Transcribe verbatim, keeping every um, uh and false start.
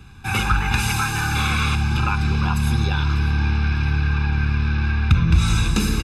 Radiografia.